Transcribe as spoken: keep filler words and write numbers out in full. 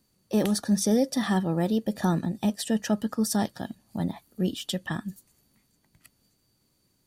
It was considered to have already become an extratropical cyclone when it reached Japan.